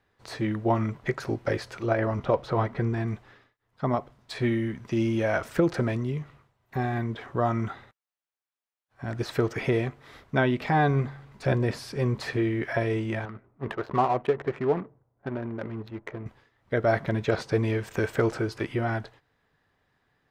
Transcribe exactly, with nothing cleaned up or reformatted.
to one pixel based layer on top, so I can then come up to the uh, filter menu and run uh, this filter here. Now you can turn this into a um, into a smart object if you want, and then that means you can go back and adjust any of the filters that you add.